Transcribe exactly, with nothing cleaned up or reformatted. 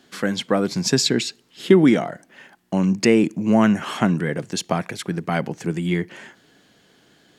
Friends, brothers, and sisters, here we are on day one hundred of this podcast with the Bible through the year.